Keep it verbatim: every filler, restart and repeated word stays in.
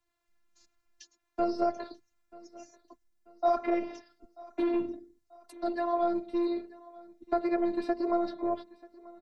Ok, andiamo avanti, praticamente settimana scorsa,